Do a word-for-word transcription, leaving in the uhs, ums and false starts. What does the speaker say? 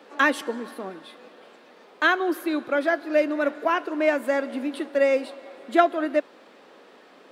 às comissões. Anuncio o projeto de lei número quatrocentos e sessenta, de vinte e três, de autoria de